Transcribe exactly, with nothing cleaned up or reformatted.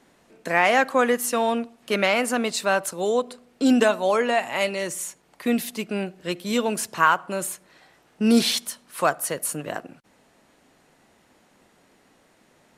Dreierkoalition gemeinsam mit Schwarz-Rot in der Rolle eines künftigen Regierungspartners nicht fortsetzen werden.